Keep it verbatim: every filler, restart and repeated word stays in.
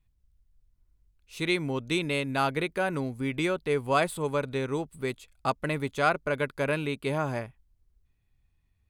ਸ਼੍ਰੀ ਮੋਦੀ ਨੇ ਨਾਗਰਿਕਾਂ ਨੂੰ ਵੀਡੀਓ ਤੇ ਵੌਇਸ ਓਵਰ ਦੇ ਰੂਪ ਵਿੱਚ ਆਪਣੇ ਵਿਚਾਰ ਪ੍ਰਗਟ ਕਰਨ ਲਈ ਕਿਹਾ ਹੈ।